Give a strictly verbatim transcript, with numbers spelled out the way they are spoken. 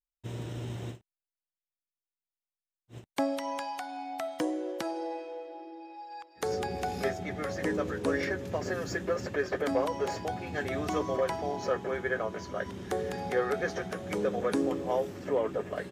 Please keep your seat in the upper position. Fasten your seatbelts. Please remember, the smoking and use of mobile phones are prohibited on this flight. You are requested to keep the mobile phone off throughout the flight.